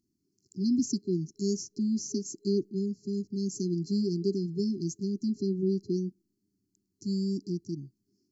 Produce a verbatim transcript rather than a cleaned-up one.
Number sequence S two six eight one five nine seven G and date of birth is nineteenth February twenty eighteen.